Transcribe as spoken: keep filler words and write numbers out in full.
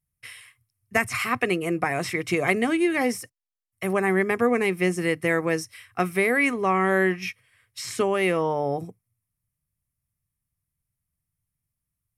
that's happening in Biosphere too. I know you guys, and when I remember when I visited, there was a very large soil